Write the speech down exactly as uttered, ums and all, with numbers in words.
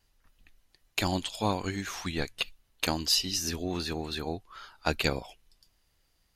quarante-trois rue Fouillac, quarante-six, zéro zéro zéro à Cahors